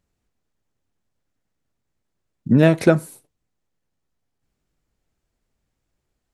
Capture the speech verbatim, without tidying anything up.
Ja, klar.